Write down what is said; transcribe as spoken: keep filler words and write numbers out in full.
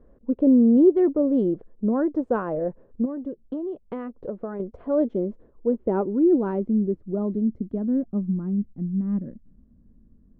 We can neither believe, nor desire, nor do any act of our intelligence without realizing this welding together of mind and matter.